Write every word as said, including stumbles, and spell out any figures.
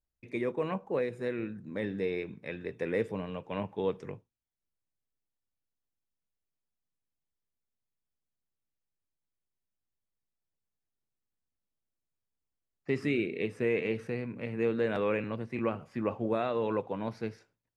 El que yo conozco es el, el de, el de teléfono, no conozco otro. Sí, sí, ese, ese es de ordenadores. No sé si lo has, si lo has jugado o lo conoces.